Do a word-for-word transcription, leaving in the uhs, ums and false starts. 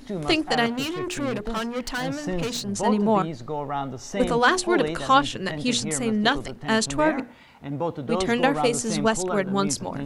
think that I need intrude upon your time and, and patience anymore, with the last word of caution that he should say nothing as to our... We turned our faces westward once more.